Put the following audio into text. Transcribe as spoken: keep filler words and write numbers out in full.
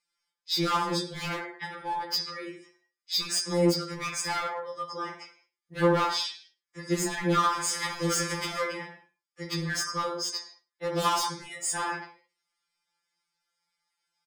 She offers water and a moment to breathe. She explains what the next hour will look like. No rush. The visiting office and closing the door again. The door is closed. It locks from the inside.